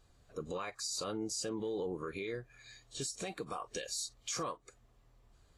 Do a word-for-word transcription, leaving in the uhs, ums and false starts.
The black sun symbol over here. Just think about this. Trump.